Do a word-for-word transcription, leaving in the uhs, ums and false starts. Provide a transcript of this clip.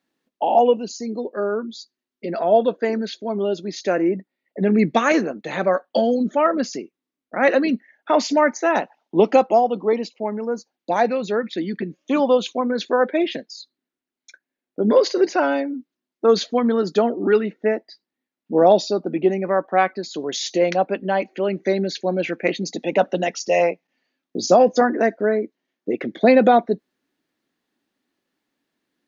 all of the single herbs in all the famous formulas we studied, and then we buy them to have our own pharmacy, right? I mean, how smart's that? Look up all the greatest formulas, buy those herbs so you can fill those formulas for our patients. But most of the time, those formulas don't really fit. We're also at the beginning of our practice, so we're staying up at night filling famous formulas for patients to pick up the next day. Results aren't that great. They complain about the